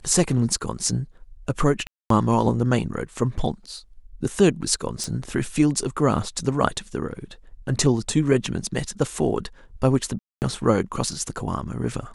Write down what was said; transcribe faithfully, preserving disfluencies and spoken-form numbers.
The second Wisconsin approached a mile on the main road from Ponce. The third Wisconsin through fields of grass to the right of the road, until the two regiments met at the ford by which the Banos Road crosses the Coamo River.